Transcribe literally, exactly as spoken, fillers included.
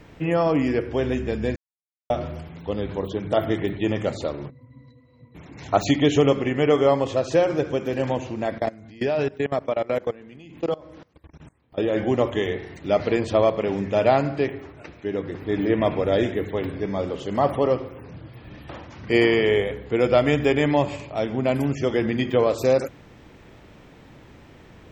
y después la intendencia con el porcentaje que tiene que hacerlo. Así que eso es lo primero que vamos a hacer. Después tenemos una cantidad de temas para hablar con el ministro. Hay algunos que la prensa va a preguntar antes, espero que esté el lema por ahí, que fue el tema de los semáforos. Eh, pero también tenemos algún anuncio que el ministro va a hacer